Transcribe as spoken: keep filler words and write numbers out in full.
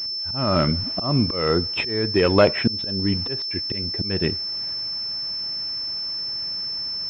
term, Umberg chaired the Elections and Redistricting Committee.